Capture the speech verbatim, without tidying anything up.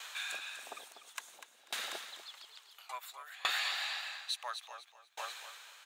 Muffler. Spark, spark, spark, spark.